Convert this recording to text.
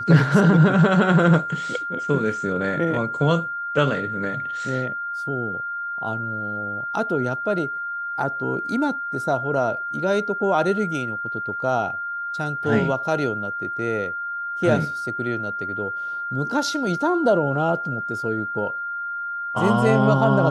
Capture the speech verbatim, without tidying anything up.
そうですよね。まあ、ね、困らないですね。ね、そう。あのーあと、やっぱり、あと、今ってさ、ほら、意外とこう、アレルギーのこととか、ちゃんはい。と分かるようになってて、ケアはい。してくれるようになったけど、昔もいたんだろうなと思って、そういう子。全然分かんなかっ